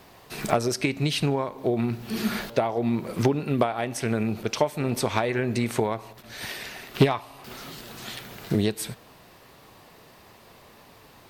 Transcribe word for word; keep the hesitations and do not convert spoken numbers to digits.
Also es geht nicht nur um darum, Wunden bei einzelnen Betroffenen zu heilen, die vor, ja, jetzt